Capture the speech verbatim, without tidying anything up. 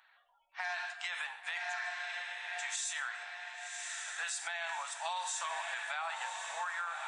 had given victory to Syria. This man was also a valiant warrior.